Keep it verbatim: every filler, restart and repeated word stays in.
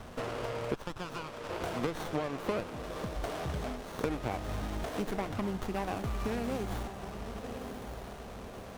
It's because of this one foot impact. It's about coming together. Here it is.